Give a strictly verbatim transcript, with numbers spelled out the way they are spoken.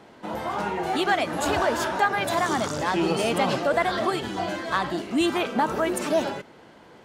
이번엔 최고의 식감을 자랑하는 아기 내장의 또 다른 부위, 아기 위를 맛볼 차례.